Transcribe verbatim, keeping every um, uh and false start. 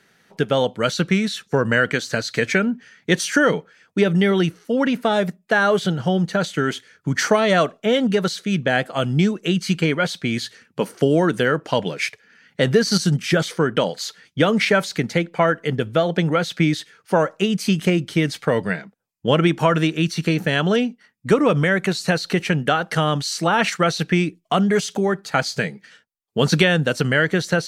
develop recipes for America's Test Kitchen? It's true. We have nearly forty-five thousand home testers who try out and give us feedback on new A T K recipes before they're published. And this isn't just for adults. Young chefs can take part in developing recipes for our A T K Kids program. Want to be part of the A T K family? Go to americastestkitchen.com slash recipe underscore testing. Once again, that's americastestkitchen.com